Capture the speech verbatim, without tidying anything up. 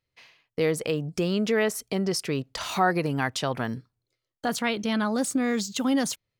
There's a dangerous industry targeting our children. That's right, Dana. Listeners, join us